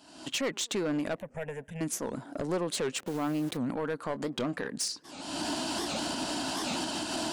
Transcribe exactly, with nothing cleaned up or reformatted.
A church, too, on the upper part of the peninsula, a little church belonging to an order called the Drunkards.